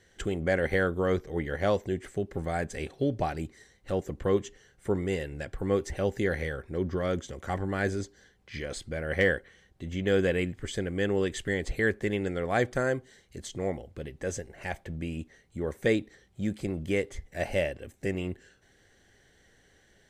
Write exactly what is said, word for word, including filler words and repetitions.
between better hair growth or your health, Nutrafol provides a whole-body health approach for men that promotes healthier hair. No drugs, no compromises, just better hair. Did you know that eighty percent of men will experience hair thinning in their lifetime? It's normal, but it doesn't have to be your fate. You can get ahead of thinning